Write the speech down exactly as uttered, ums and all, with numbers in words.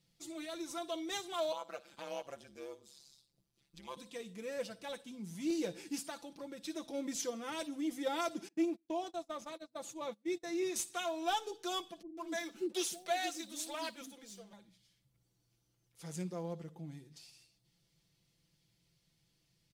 realizando a mesma obra, a obra de Deus. De modo que a igreja, aquela que envia, está comprometida com o missionário, o enviado, em todas as áreas da sua vida, e está lá no campo, por meio dos pés e dos lábios do missionário, fazendo a obra com ele.